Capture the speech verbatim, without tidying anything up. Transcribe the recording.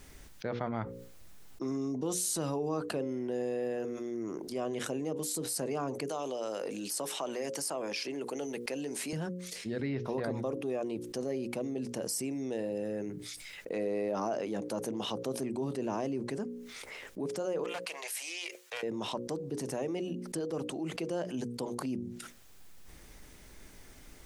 تعرف عنها؟ مم، بص هو كان آم، يعني خليني ابص سريعا كده على الصفحة اللي هي تسعة وعشرين اللي كنا بنتكلم فيها. يا ريت هو كان يعني. برضو يعني ابتدى يكمل تقسيم آم، آه، ع- يعني بتاعت المحطات الجهد العالي وكده. وابتدى يقول لك ان في آه، محطات بتتعمل تقدر تقول كده للتنقيب.